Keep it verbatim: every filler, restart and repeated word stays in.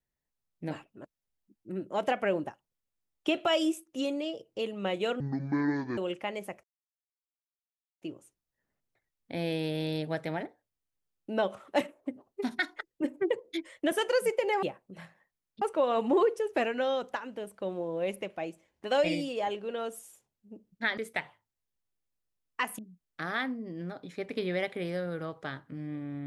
No. Mm, Otra pregunta. ¿Qué país tiene el mayor número de volcanes activos? Eh, ¿Guatemala? No. Nosotros sí tenemos ya. Tenemos como muchos, pero no tantos como este país. Te El... doy algunos Ah, ¿dónde está? así. Ah, no, y fíjate que yo hubiera creído Europa. Mm,